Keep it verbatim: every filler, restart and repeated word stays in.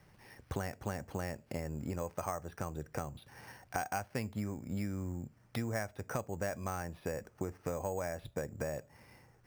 plant, plant, plant, and you know, if the harvest comes, it comes. I, I think you you do have to couple that mindset with the whole aspect that